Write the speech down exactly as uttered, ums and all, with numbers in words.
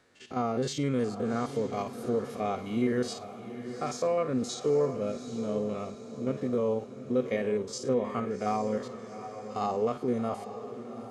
Uh, this unit has been out for about four to five years. I saw it in the store, but you know, when I went to go look at it, it was still a hundred dollars. Uh, luckily enough,